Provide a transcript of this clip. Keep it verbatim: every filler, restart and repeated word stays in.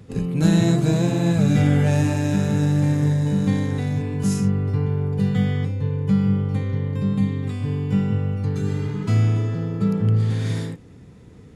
that never ends.